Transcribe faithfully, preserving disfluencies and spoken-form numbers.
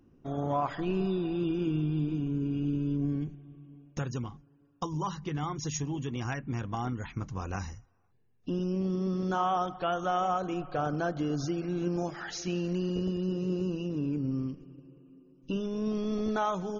तर्जमा, अल्लाह के नाम से शुरू जो निहायत मेहरबान रहमत वाला है। इन्ना कज़ालिका नजज़िल मुहसिनीन इन्नहु